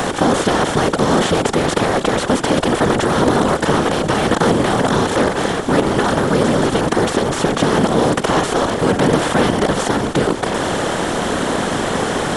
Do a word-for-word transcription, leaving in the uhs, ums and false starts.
Full stop, like all Shakespeare's characters, was taken from a drama or comedy by an unknown author, written on a really living person, Sir John Oldcastle, who had been the friend of some duke.